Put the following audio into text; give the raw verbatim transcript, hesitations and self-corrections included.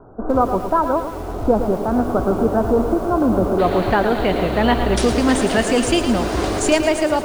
Se lo apostado, si aciertan las cuatro cifras y el signo, mil veces lo apostado, si aciertan las tres últimas cifras y el signo, cien veces lo